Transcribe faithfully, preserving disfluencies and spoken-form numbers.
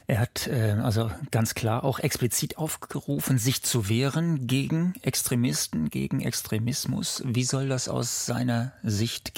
Er hat äh, also ganz klar auch explizit aufgerufen, sich zu wehren gegen Extremisten, gegen Extremismus. Wie soll das aus seiner Sicht